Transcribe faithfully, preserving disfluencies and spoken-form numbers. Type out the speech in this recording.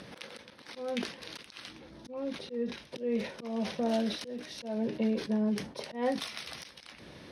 One, one, two, three, four, five, six, seven, eight, nine, ten.